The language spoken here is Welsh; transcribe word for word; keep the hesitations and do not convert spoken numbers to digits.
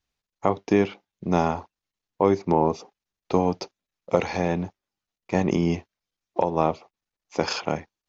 Awdur, na, oedd modd, dod, yr hen, gen i, olaf, ddechrau.